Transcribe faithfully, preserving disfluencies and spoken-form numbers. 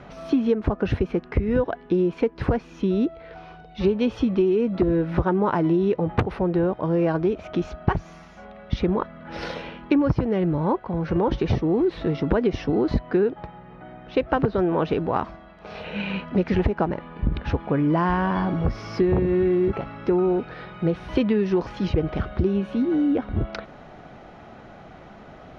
Sixième fois que je fais cette cure et cette fois-ci, j'ai décidé de vraiment aller en profondeur, regarder ce qui se passe chez moi. Émotionnellement, quand je mange des choses, je bois des choses que j'ai pas besoin de manger et boire, mais que je le fais quand même. Chocolat, mousseux, gâteau, mais ces deux jours-ci, je vais me faire plaisir.